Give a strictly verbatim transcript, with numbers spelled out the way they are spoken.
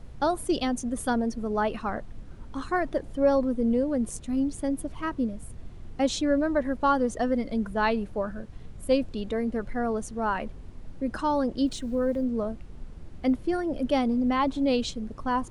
Elsie answered the summons with a light heart, a heart that thrilled with a new and strange sense of happiness, as she remembered her father's evident anxiety for her safety during their perilous ride, recalling each word and look, and feeling again in imagination the clasp